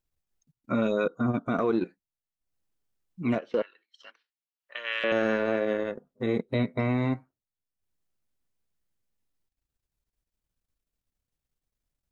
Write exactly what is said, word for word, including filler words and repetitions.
آه آه آه، أقول لك. لا سهل. آه آه آه آه.